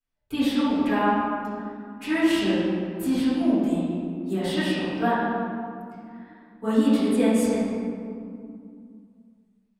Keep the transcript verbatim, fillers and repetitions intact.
第十五章，知识既是目的，也是手段。我一直坚信，